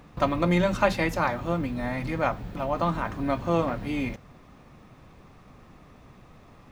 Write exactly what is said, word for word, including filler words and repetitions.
แต่มันก็มีเรื่องค่าใช้จ่ายเพิ่มอีกไงที่แบบเราก็ต้องหาทุนมาเพิ่มอ่ะพี่